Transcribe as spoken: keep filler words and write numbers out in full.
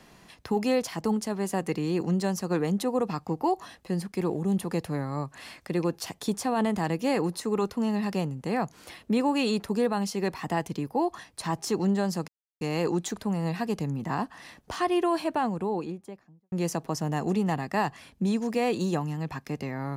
독일 자동차 회사들이 운전석을 왼쪽으로 바꾸고 변속기를 오른쪽에 둬요. 그리고 자, 기차와는 다르게 우측으로 통행을 하게 했는데요. 미국이 이 독일 방식을 받아들이고 좌측 운전석에 우측 통행을 하게 됩니다. 팔 일오 해방으로 일제강점기에서 벗어나 우리나라가 미국의 이 영향을 받게 돼요.